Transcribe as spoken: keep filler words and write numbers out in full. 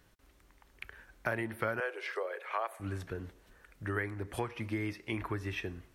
An inferno destroyed half of Lisbon during the Portuguese Inquisition.